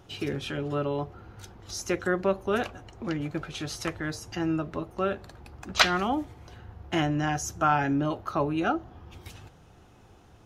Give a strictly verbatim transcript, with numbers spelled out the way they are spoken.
Here's your little sticker booklet where you can put your stickers in the booklet journal, and that's by Milk Koya.